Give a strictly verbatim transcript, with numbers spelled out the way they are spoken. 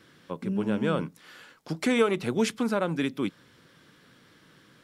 그게 뭐냐면 음. 국회의원이 되고 싶은 사람들이 또